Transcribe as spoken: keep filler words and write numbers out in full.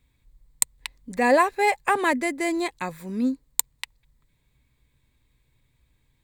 Da la ƒe amadede nye avumi.